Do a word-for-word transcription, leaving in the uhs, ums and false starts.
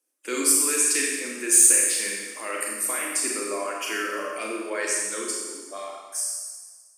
Those listed in this section are confined to the larger or otherwise notable parks.